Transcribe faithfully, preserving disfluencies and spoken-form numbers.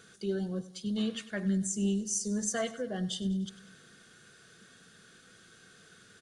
dealing with teenage pregnancy, suicide prevention,